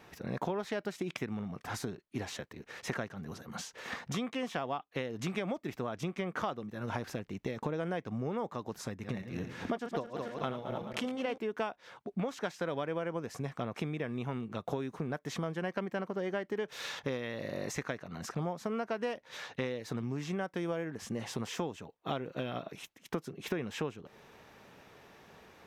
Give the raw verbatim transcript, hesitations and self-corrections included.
それね、殺し屋として生きている者も多数いらっしゃるという世界観でございます。人権者は、えー、人権を持っている人は人権カードみたいなのが配布されていて、これがないと物を買うことさえできないという、まあ、ちょっとあの近未来というか、もしかしたら我々もですね、あの近未来の日本がこういう風になってしまうんじゃないかみたいなことを描いている、えー、世界観なんですけども、その中で、えー、そのムジナと言われるですね、その少女あるあ一つ一人の少女が